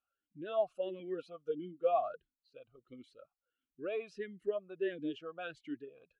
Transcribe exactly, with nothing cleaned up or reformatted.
"Now, followers of the new God," said Hokosa, "raise him from the dead as your master did.